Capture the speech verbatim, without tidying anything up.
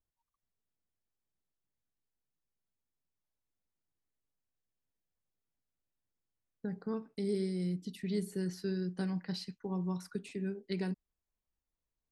D'accord. Et tu utilises ce talent caché pour avoir ce que tu veux également.